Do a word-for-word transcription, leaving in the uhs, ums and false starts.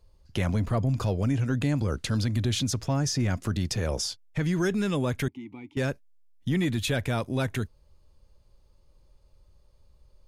Gambling problem? Call one eight hundred gambler. Terms and conditions apply. See app for details. Have you ridden an electric e-bike yet? You need to check out Lectric.